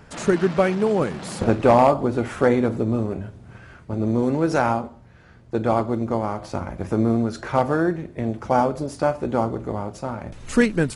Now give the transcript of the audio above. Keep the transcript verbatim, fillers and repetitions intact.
triggered by noise. The dog was afraid of the moon. When the moon was out, the dog wouldn't go outside. If the moon was covered in clouds and stuff, the dog would go outside. Treatments